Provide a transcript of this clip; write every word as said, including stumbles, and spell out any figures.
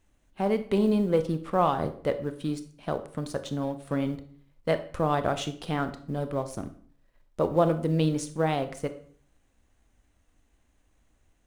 Had it been in Letty pride that refused help from such an old friend, that pride I should count no blossom, but one of the meanest rags that